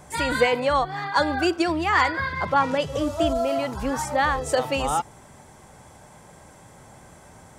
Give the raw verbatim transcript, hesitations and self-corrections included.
Si Zenyo, ang videong yan, aba may eighteen million views na sa Facebook.